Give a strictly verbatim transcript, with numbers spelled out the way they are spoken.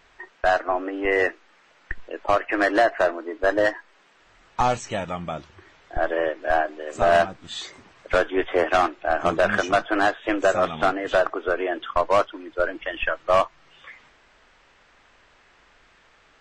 برنامه پارک ملت فرمودید. بله عرض کردم. بله آره بله. سلامت باشید. رادیو تهران در حال در خدمتتون هستیم در آستانه برگزاری انتخابات. امیدواریم که انشالله